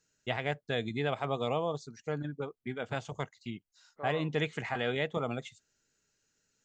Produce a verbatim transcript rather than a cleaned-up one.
دي حاجات جديده بحب اجربها، بس المشكله ان بيبقى بيبقى فيها سكر كتير. هل اه. انت ليك في الحلويات ولا مالكش في؟